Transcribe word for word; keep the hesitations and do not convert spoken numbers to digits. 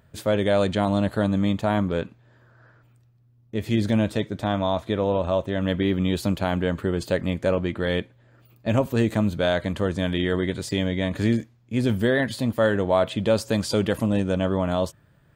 fight a guy like John Lineker in the meantime, but if he's going to take the time off, get a little healthier, and maybe even use some time to improve his technique, that'll be great. And hopefully he comes back, and towards the end of the year we get to see him again, because he's, he's a very interesting fighter to watch. He does things so differently than everyone else.